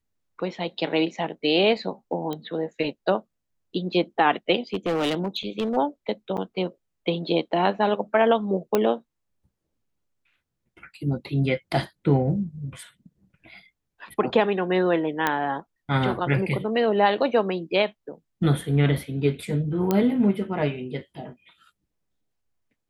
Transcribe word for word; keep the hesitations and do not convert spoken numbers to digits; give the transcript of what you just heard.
pues hay que revisarte eso, o en su defecto, inyectarte, si te duele muchísimo, te, to- te, te inyectas algo para los músculos. Que no te inyectas tú. Porque a mí no me duele nada. Yo, Ah, a pero es mí que, cuando me duele algo, yo me inyecto. no, señores, esa inyección duele mucho para yo inyectarme.